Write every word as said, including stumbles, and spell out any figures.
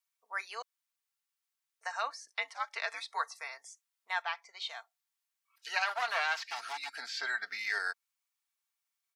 where you'll the hosts and talk to other sports fans. Now back to the show. Yeah, I wanted to ask you who you consider to be your